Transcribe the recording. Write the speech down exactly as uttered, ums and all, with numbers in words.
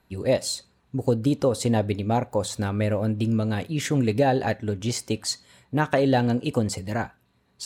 U S. Bukod dito, sinabi ni Marcos na mayroon ding mga isyung legal at logistics na kailangang ikonsidera.